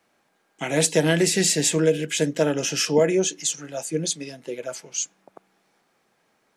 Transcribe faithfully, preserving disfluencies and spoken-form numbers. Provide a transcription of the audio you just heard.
Para este análisis se suele representar a los usuarios y sus relaciones mediante grafos.